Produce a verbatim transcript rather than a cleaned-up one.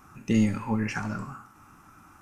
电影或者啥的吧。